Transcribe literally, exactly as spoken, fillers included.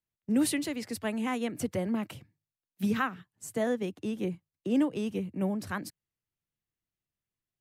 Nu synes jeg, vi skal springe her hjem til Danmark. Vi har stadigvæk ikke, endnu ikke, nogen trans